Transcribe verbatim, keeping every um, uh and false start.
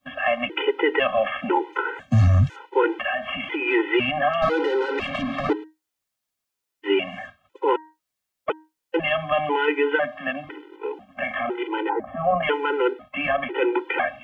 eine Kette der Hoffnung. Mhm. Und als ich sie gesehen habe, dann habe ich sie gesehen. Und irgendwann mal gesagt, wenn, dann kam ich meine Aktion irgendwann und die habe ich dann bekannt.